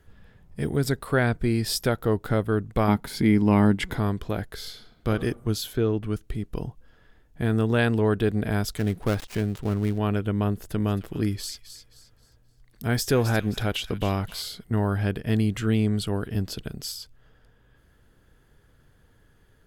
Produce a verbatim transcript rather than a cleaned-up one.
It was a crappy, stucco-covered, boxy, large complex, but it was filled with people, and the landlord didn't ask any questions when we wanted a month-to-month lease. I still hadn't touched the box, nor had any dreams or incidents.